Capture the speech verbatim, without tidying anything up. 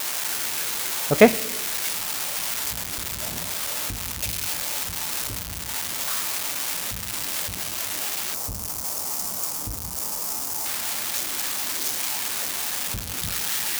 Oke. Okay?